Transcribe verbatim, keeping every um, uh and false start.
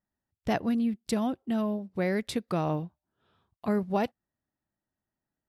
that when you don't know where to go or what